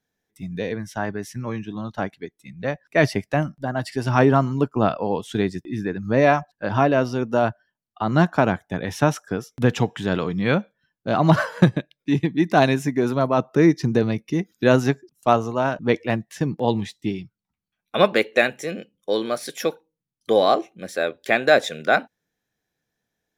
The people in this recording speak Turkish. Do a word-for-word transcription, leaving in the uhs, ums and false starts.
evin sahibesinin oyunculuğunu takip ettiğinde gerçekten ben açıkçası hayranlıkla o süreci izledim. Veya e, halihazırda ana karakter, esas kız da çok güzel oynuyor. E, ama bir, bir tanesi gözüme battığı için demek ki birazcık fazla beklentim olmuş diyeyim. Ama beklentin olması çok doğal. Mesela kendi açımdan